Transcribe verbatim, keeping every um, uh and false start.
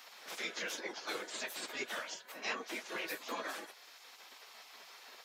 Features include six speakers, an M P three decoder,